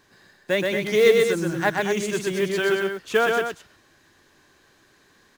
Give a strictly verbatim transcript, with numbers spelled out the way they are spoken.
Thank, Thank you, kids, and happy Easter to you too. Church.